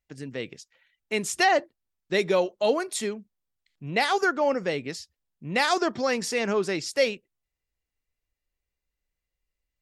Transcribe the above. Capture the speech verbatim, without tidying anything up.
happens in Vegas. Instead, they go oh and two. Now they're going to Vegas. Now they're playing San Jose State.